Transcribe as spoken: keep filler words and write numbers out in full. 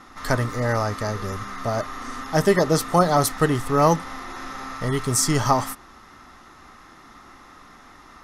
cutting air like I did. But I think at this point I was pretty thrilled, and you can see how